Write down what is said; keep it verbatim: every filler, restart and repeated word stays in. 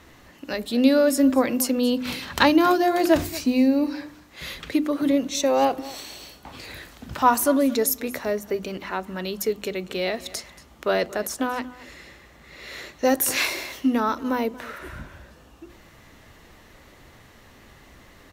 Like, you knew it was important to me. I know there was a few people who didn't show up, possibly just because they didn't have money to get a gift, but that's not, that's not my